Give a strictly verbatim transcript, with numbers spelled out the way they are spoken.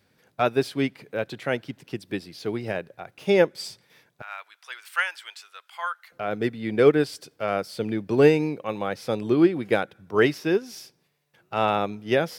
uh, this week uh, to try and keep the kids busy. So we had uh, camps. Uh, we played with friends, went to the park. Uh, maybe you noticed uh, some new bling on my son Louis. We got braces. Um, yes,